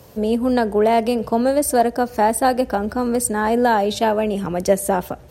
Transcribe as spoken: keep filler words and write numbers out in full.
މީހުންނަށް ގުޅައިގެން ކޮންމެވެސް ވަރަކަށް ފައިސާގެ ކަންކަންވެސް ނާއިލާ އައިޝާ ވަނީ ހަމަޖައްސާފަ